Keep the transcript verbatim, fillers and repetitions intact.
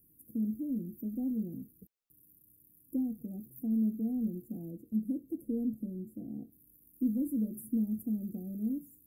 Campaign for governor. Duck left Farmer Brown in charge and hit the campaign trail. He visited small-town diners,